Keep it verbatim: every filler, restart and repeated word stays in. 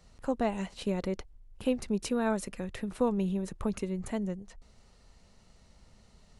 Colbert, she added, came to me two hours ago to inform me he was appointed intendant.